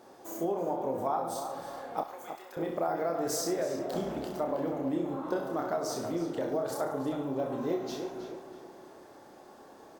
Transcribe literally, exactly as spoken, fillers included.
foram aprovados. Aproveitei também para agradecer a equipe que trabalhou comigo, tanto na Casa Civil, que agora está comigo no gabinete,